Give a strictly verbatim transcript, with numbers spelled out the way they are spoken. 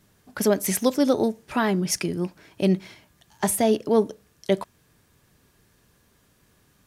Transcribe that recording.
because I went to this lovely little primary school in, I say, well,